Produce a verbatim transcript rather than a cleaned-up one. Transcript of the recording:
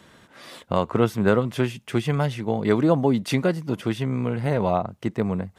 어, 그렇습니다. 여러분 조시, 조심하시고, 예, 우리가 뭐 지금까지도 조심을 해왔기 때문에